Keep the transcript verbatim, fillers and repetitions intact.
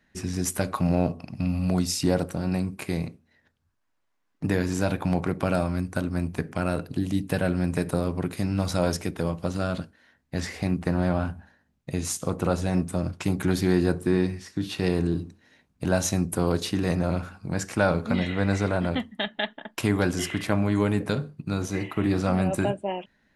Entonces está como muy cierto en en que debes estar como preparado mentalmente para literalmente todo porque no sabes qué te va a pasar. Es gente nueva, es otro acento, que inclusive ya te escuché el, el acento chileno mezclado con el venezolano, que igual se escucha muy bonito, no sé, Me va a curiosamente. pasar.